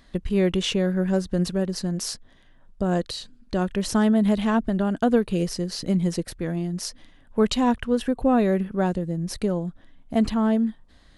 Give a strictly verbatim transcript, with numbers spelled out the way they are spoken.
appeared to share her husband's reticence, but Doctor Simon had happened on other cases, in his experience, where tact was required rather than skill, and time